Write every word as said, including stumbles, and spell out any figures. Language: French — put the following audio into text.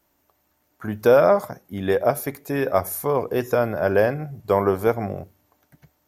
Plus tard, il est affecté à Fort Ethan Allen dans le Vermont.